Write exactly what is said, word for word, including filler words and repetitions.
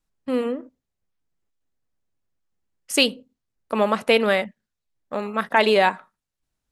Mm, sí, como más tenue, o más cálida.